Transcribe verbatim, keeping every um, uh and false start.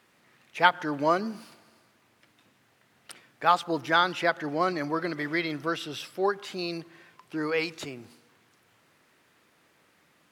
Chapter one, Gospel of John, chapter one, and we're going to be reading verses fourteen through eighteen.